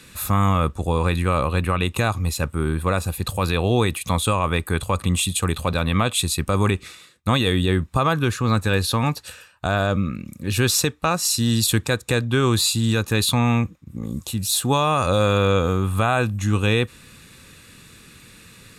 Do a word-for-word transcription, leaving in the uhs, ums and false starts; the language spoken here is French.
fin pour réduire réduire l'écart, mais ça peut voilà ça fait trois zéro et tu t'en sors avec trois clean sheets sur les trois derniers matchs et c'est pas volé. Non, il y a eu il y a eu pas mal de choses intéressantes. Euh, je sais pas si ce quatre quatre deux aussi intéressant qu'il soit euh, va durer.